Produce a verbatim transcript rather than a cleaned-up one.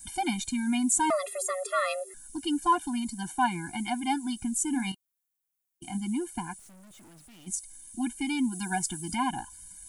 Finished, he remained silent for some time, looking thoughtfully into the fire and evidently considering and the new fact from which it was based would fit in with the rest of the data.